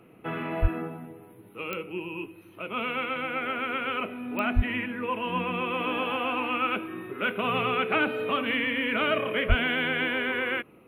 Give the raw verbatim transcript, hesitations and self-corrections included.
Voici l'aurore, le côte à sonner arrivé.